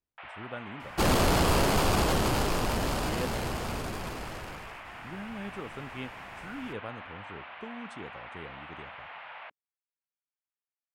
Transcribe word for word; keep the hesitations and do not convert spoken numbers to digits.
值班领导，原来这三天值夜班的同事都接到这样一个电话。